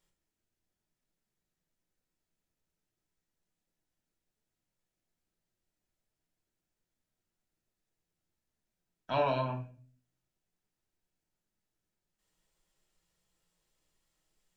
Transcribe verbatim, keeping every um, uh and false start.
اه اه